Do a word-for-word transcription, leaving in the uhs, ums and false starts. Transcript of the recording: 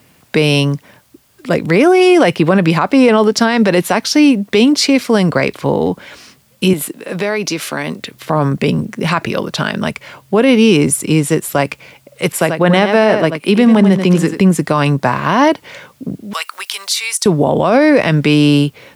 being like, really? Like you want to be happy and all the time? But it's actually being cheerful and grateful is very different from being happy all the time. Like what it is, is it's like, it's like, like whenever, whenever, like, like even, even when, when the things, things, things are going bad, like we can choose to wallow and be